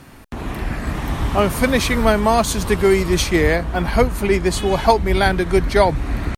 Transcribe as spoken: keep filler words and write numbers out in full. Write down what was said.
I'm finishing my master's degree this year, and hopefully this will help me land a good job.